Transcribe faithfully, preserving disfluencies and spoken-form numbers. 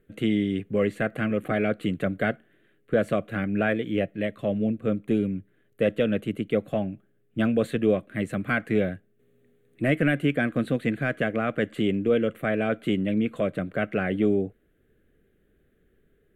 ที่บริษัททางรถไฟลาวจีนจำกัดเพื่อสอบถามรายละเอียดและข้อมูลเพิ่มเติมแต่เจ้าหน้าที่ที่เกี่ยวข้องยังบ่สะดวกให้สัมภาษณ์เทื่อในขณะที่การขนส่งสินค้าจากลาวไปจีนด้วยรถไฟลาวจีนยังมีข้อจำกัดหลายอยู่